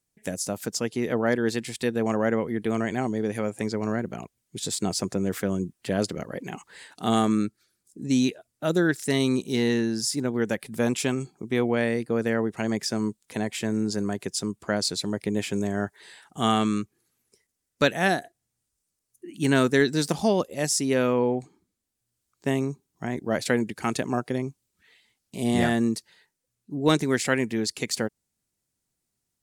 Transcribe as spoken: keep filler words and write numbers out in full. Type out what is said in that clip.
that stuff. It's like a writer is interested. They want to write about what you're doing right now. Or maybe they have other things they want to write about. It's just not something they're feeling jazzed about right now. Um, the other thing is, you know, we're at that convention would be a way. Go there. We probably make some connections and might get some press or some recognition there. Um, but, at, you know, there, there's the whole S E O thing, right? Right. Starting to do content marketing. And yeah. one thing we're starting to do is kickstart